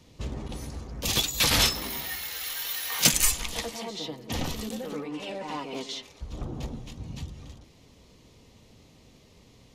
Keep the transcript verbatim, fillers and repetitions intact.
Attention, delivering care package.